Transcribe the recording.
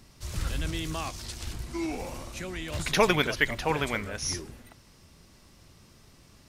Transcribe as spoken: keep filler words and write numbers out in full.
Enemy marked. We can totally win this. We can totally win this.